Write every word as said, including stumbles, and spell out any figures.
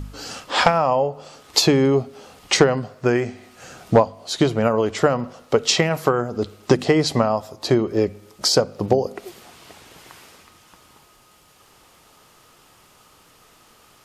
how to trim the, well, excuse me, not really trim, but chamfer the, the case mouth to accept the bullet.